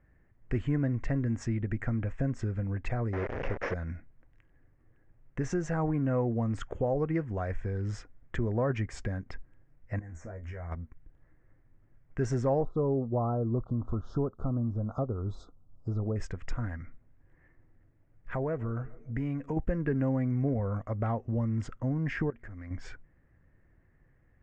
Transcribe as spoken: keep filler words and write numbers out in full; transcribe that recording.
The human tendency to become defensive and retaliate kicks in. This is how we know one's quality of life is, to a large extent, an inside job. This is also why looking for shortcomings in others is a waste of time. However, being open to knowing more about one's own shortcomings